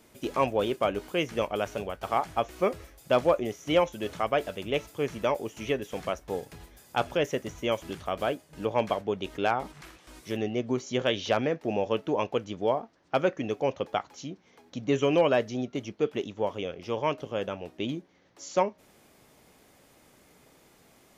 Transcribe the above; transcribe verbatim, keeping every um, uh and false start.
été envoyé par le président Alassane Ouattara afin d'avoir une séance de travail avec l'ex-président au sujet de son passeport. Après cette séance de travail, Laurent Gbagbo déclare « Je ne négocierai jamais pour mon retour en Côte d'Ivoire avec une contrepartie qui déshonore la dignité du peuple ivoirien. Je rentrerai dans mon pays sans